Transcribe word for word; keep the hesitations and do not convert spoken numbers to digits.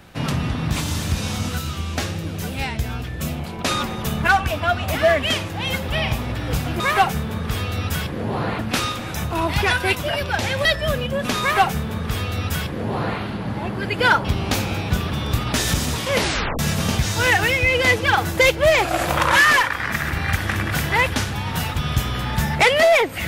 Yeah, dog. Help me, help me. It burns. Hey, it's good. Stop. Oh, crap. Take it. Hey, what are you doing? You're doing some crap. Stop. Where'd it go? Where, where did you guys go? Take this! Ah! Take... And this!